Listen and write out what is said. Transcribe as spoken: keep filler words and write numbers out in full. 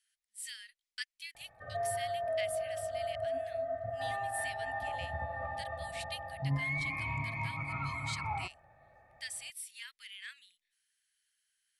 जर अत्यधिक oxalic acid असलेले अन्न नियमित सेवन केले तर पौष्टिक घटकांची कमतरता उद्भवू शकते. तसेच या परिणामी